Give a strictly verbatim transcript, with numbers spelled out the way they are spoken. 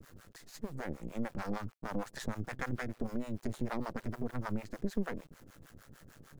Τι συμβαίνει, είναι πράγμα να μας τη συναντήκαν περιτομή και έχει γράμματα και δεν μπορεί να δανείσετε. Τι συμβαίνει.